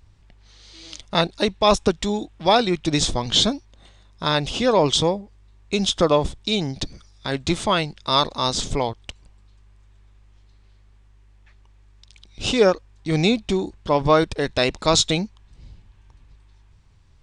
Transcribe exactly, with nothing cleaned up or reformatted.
and I pass the two value to this function, and here also instead of int I define r as float. Here you need to provide a typecasting.